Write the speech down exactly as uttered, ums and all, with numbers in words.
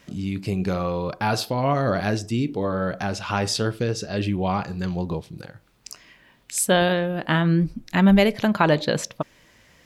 You can go as far or as deep or as high surface as you want, and then we'll go from there. So um, I'm a medical oncologist.